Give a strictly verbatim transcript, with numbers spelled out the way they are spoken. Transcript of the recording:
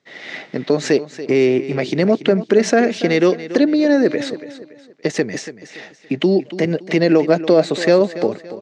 Entonces, eh, imaginemos tu empresa generó tres millones de pesos ese mes y tú ten, tienes los gastos asociados por